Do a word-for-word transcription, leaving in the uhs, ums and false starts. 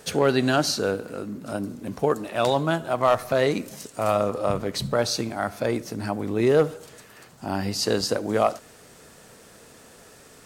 Trustworthiness, uh, an important element of our faith, uh, of expressing our faith and how we live. Uh, he says that we ought